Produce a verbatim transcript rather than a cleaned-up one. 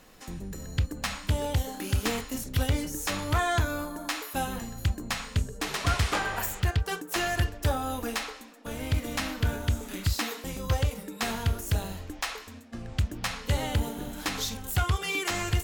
Yeah. Be at this place around five. I stepped up to the doorway, waiting around, patiently waiting outside. Yeah, she told me that it's